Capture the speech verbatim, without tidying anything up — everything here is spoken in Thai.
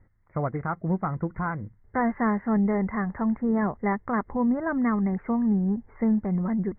สวัสดีครับคุณผู้ฟังทุกท่านประชาชนเดินทางท่องเที่ยวและกลับภูมิลำเนาในช่วงนี้ซึ่งเป็นวันหยุด